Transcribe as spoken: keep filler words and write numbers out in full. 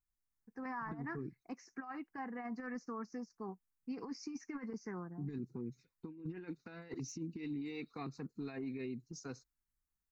तुम्हें आ रहा है ना, बिल्कुल एक्सप्लॉइट कर रहे हैं जो रिसोर्सेज को, ये उस चीज की वजह से हो रहा है। बिल्कुल। तो मुझे लगता है इसी के लिए एक कॉन्सेप्ट लाई गई थी